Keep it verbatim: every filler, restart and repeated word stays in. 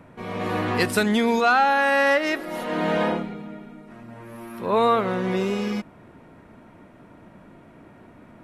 It's a new life for me.